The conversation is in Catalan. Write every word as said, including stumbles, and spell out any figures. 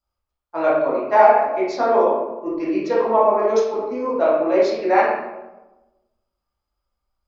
En l'actualitat, aquest saló s'utilitza com a pavelló esportiu del Col·legi Gran.